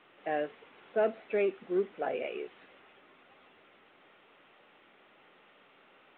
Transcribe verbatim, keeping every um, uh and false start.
as substrate group lyase.